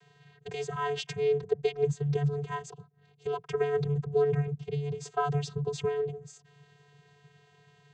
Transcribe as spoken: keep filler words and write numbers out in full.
With his eyes trained to the bigness of Devlin Castle, he looked around him with wonder and pity at his father's humble surroundings.